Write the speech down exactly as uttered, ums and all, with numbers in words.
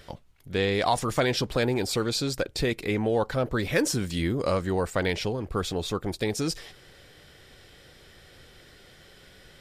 They offer financial planning and services that take a more comprehensive view of your financial and personal circumstances.